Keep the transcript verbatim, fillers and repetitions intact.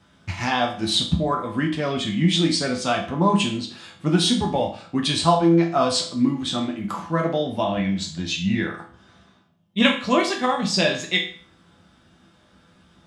have the support of retailers who usually set aside promotions for the Super Bowl, which is helping us move some incredible volumes this year. You know, Clarissa Karma says it